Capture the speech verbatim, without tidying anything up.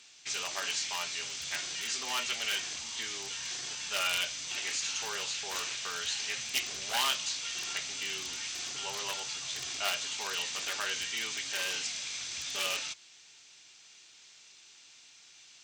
These are the hardest spawns you'll encounter. These are the ones I'm going to do the, I guess, tutorials for first. If people want, I can do lower level uh, tutorials, but they're harder to do because the